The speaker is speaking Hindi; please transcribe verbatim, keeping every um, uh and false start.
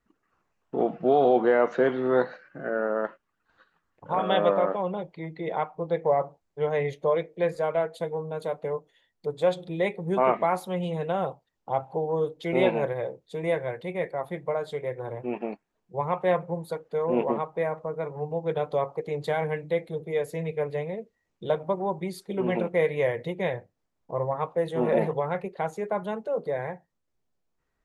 तो वो हो गया फिर। अ, हाँ मैं बताता अ, हूँ ना, क्योंकि आपको देखो, आप जो है हिस्टोरिक प्लेस ज्यादा अच्छा घूमना चाहते हो, तो जस्ट लेक व्यू के हाँ। पास में ही है ना, आपको वो हम्म हम्म चिड़ियाघर है, चिड़ियाघर ठीक है, काफी बड़ा चिड़ियाघर है। हम्म वहां पे आप घूम सकते हो। हम्म वहां पे आप अगर घूमोगे ना तो आपके तीन चार घंटे क्योंकि ऐसे ही निकल जाएंगे। लगभग वो बीस हम्म किलोमीटर हम्म का एरिया है, ठीक है। और वहां पे जो हम्म है, हम्म। वहां की खासियत आप जानते हो क्या है?